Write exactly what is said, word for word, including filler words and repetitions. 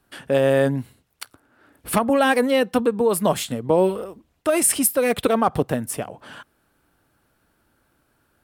E, fabularnie to by było znośnie, bo to jest historia, która ma potencjał.